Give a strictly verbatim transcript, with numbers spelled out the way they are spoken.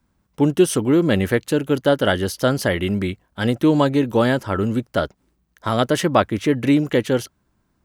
पूण त्यो सगळ्यो मॅन्युफॅक्चर करतात राजस्थान सायडीनबी आनी त्यो मागीर गोंयांत हाडून विकतात. हांगा तशे बाकीचे ड्रीम कॅचर्स